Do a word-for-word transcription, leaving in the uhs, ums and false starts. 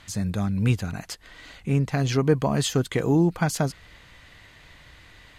زندان می‌داند. این تجربه باعث شد که او پس از